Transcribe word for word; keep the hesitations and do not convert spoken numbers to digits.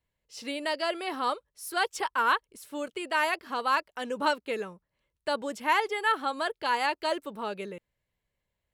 श्रीनगरमे हम स्वच्छ आ स्फूर्तिदायक हवाक अनुभव कयलहुँ तँ बुझायल जेना हमर कायाकल्प भऽ गेलै।